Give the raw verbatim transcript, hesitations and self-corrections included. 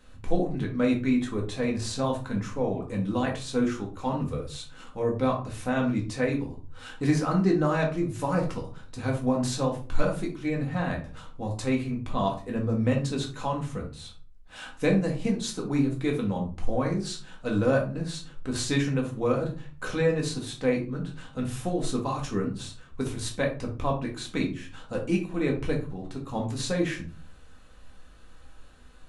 important it may be to attain self-control in light social converse or about the family table, it is undeniably vital to have oneself perfectly in hand while taking part in a momentous conference. Then the hints that we have given on poise, alertness, precision of word, clearness of statement, and force of utterance with respect to public speech are equally applicable to conversation.